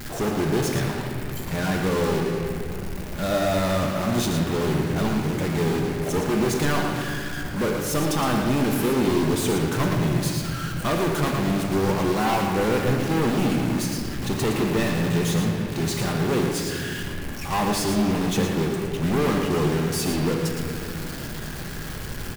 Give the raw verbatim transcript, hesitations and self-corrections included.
corporate discount. And I go, uh, I'm just an employee. I don't think I get a corporate discount. But sometimes being affiliated with certain companies, other companies will allow their employees to take advantage of some discounted rates. Obviously, you want to check with your employer and see what